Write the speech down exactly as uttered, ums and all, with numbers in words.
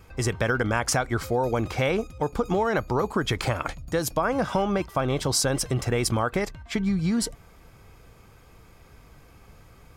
Is it better to max out your four oh one k or put more in a brokerage account? Does buying a home make financial sense in today's market? Should you use